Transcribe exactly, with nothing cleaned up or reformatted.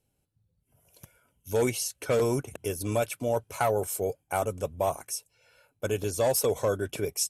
Voice code is much more powerful out of the box, but it is also harder to extend.